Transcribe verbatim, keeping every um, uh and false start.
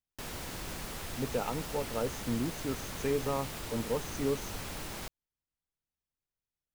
Mit der Antwort reisten Lucius Caesar und Roscius